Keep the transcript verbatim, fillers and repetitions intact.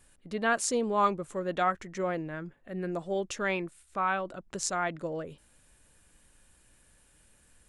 It did not seem long before the doctor joined them, and then the whole train filed up the side gully.